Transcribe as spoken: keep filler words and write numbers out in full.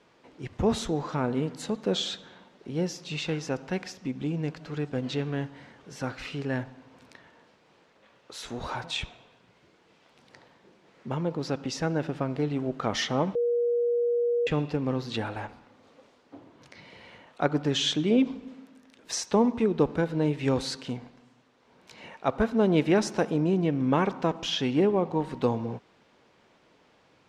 i posłuchali, co też jest dzisiaj za tekst biblijny, który będziemy za chwilę słuchać. Mamy go zapisane w Ewangelii Łukasza w dziesiątym rozdziale. A gdy szli, wstąpił do pewnej wioski, a pewna niewiasta imieniem Marta przyjęła go w domu.